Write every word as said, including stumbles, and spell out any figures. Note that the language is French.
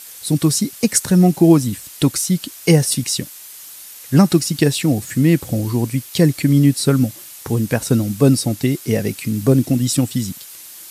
sont aussi extrêmement corrosifs, toxiques et asphyxiants. L'intoxication aux fumées prend aujourd'hui quelques minutes seulement pour une personne en bonne santé et avec une bonne condition physique.